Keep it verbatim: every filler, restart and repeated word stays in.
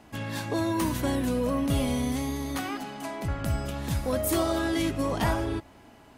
我无法入眠，我坐立不安。